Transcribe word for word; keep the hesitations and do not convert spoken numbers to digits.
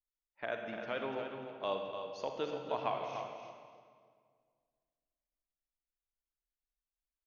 had the title of Sultan Lahash.